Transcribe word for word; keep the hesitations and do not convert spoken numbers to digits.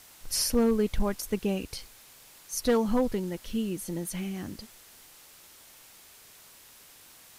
slowly towards the gate, still holding the keys in his hand.